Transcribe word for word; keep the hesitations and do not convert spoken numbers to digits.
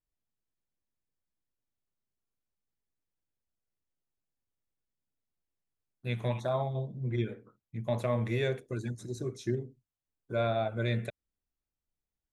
Encontrar um, um guia. Encontrar um guia que, por exemplo, seja seu tio, para me orientar.